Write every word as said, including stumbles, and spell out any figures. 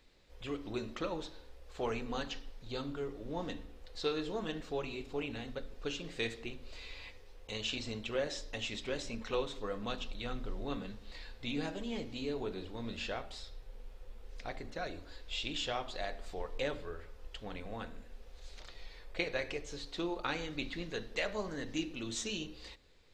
Went close for a much younger woman. So this woman, forty-eight, forty-nine, but pushing fifty, and she's in dress and she's dressed in clothes for a much younger woman. Do you have any idea where this woman shops? I can tell you, she shops at Forever twenty-one. Okay, that gets us to I am between the devil and the deep blue sea.